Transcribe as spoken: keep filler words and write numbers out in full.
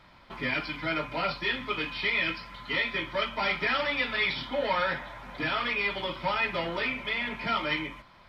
Cats are trying to bust in for the chance. Yanked in front by Downing, and they score. Downing able to find the late man coming.